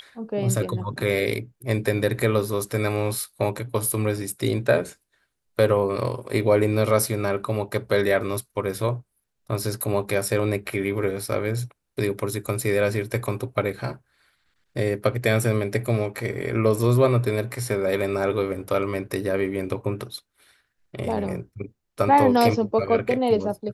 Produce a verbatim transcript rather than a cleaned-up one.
Ok, O sea, entiendo. como que entender que los dos tenemos como que costumbres distintas, pero igual y no es racional como que pelearnos por eso. Entonces, como que hacer un equilibrio, ¿sabes? Digo, por si consideras irte con tu pareja, eh, para que tengas en mente como que los dos van a tener que ceder en algo eventualmente ya viviendo juntos. Claro. Eh, Claro, tanto no, es un tiempo va a poco haber que tener esa como...